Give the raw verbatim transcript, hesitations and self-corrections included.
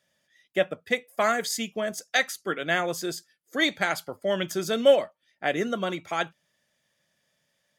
Get the Pick five sequence, expert analysis, free past performances, and more at In the Money Pod.